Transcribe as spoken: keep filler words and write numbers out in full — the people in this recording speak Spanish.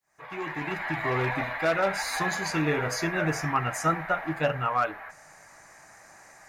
El atractivo turístico de Tilcara son sus celebraciones de Semana Santa y Carnaval.